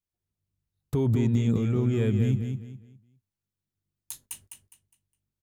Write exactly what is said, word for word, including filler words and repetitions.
Tóbi ni olórí ẹbí.